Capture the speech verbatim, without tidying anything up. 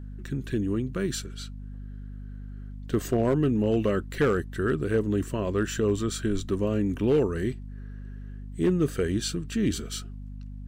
continuing basis. To form and mold our character, the Heavenly Father shows us His divine glory in the face of Jesus.